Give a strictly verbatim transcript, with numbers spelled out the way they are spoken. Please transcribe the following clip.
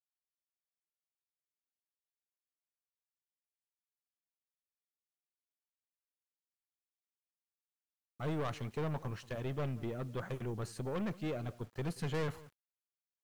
ايوه، عشان كده ما كانوش تقريبا بيأدوا حلو. بس بقول لك ايه، انا كنت لسه شايف